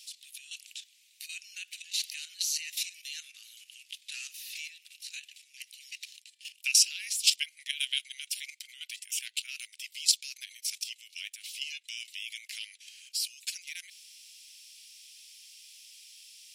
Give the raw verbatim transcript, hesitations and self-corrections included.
bewirbt, würden natürlich gerne sehr viel mehr machen und da fehlen uns halt im Moment die Mittel. Das heißt, Spendengelder werden immer dringend benötigt, ist ja klar, damit die Wiesbadener Initiative weiter viel bewegen kann. So kann jeder mit...